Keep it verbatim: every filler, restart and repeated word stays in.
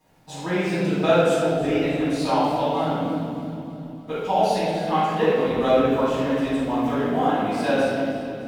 reason to boast will be in himself alone. But Paul seems to contradict what he wrote in First Corinthians one thirty-one. He says,